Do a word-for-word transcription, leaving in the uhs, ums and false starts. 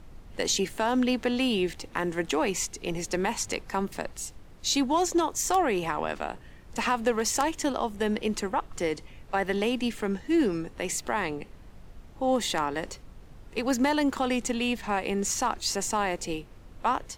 that she firmly believed and rejoiced in his domestic comforts. She was not sorry, however, to have the recital of them interrupted by the lady from whom they sprang. Poor Charlotte! It was melancholy to leave her in such society, but